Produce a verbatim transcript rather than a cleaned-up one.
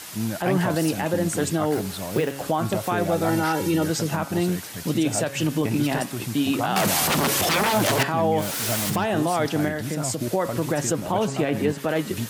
I don't have any evidence. There's no way to quantify whether or not, you know, this is happening, with the exception of looking at the uh, how, by and large, Americans support progressive policy ideas. But I,